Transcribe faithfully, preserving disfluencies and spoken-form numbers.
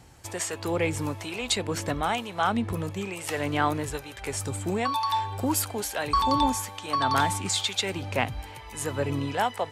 Ste se torej zmotili, če boste majini mami ponudili zelenjavne zavitke s tofujem, kuskus ali humus, ki je namaz iz čičerike. Zavrnila pa